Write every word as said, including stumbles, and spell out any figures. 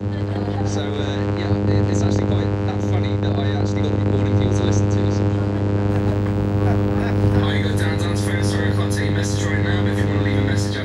So uh, yeah, it's actually quite that funny that I actually got the recording for you to listen to. So. Oh, you got Dan Dan's phone. Sorry, I can't take your message right now, but if you want to leave a message.